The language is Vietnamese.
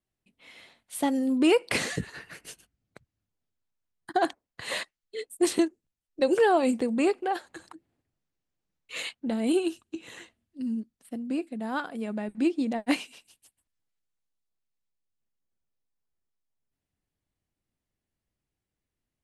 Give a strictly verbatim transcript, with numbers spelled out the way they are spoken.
Xanh biếc. Đúng rồi, từ biếc đó. Đấy. Ừ, xanh biếc rồi đó, giờ bà biết gì đây?